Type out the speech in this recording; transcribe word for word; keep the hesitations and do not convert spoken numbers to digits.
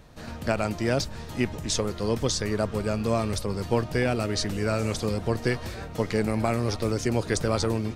garantías y, y sobre todo pues seguir apoyando a nuestro deporte, a la visibilidad de nuestro deporte, porque no en vano nosotros decimos que este va a ser un,